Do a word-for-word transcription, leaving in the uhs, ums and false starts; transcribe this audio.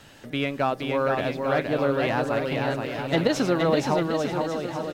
be in God's Word as regularly as I can. And this is a really helpful.